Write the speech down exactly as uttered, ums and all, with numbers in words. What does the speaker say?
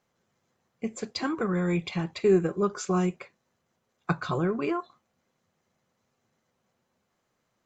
It's a temporary tattoo that looks like... a color wheel?